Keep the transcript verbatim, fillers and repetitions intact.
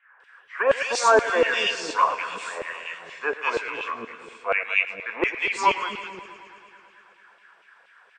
This one is problematic. This one is like the next one.